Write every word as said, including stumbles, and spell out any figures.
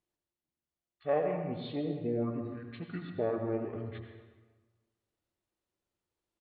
Cotton was so bored that he took his Bible and